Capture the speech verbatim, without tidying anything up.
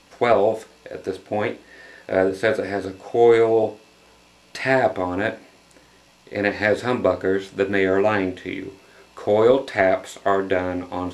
twelve at this point. Uh, that says it has a coil tap on it, and it has humbuckers, then they are lying to you. Coil taps are done on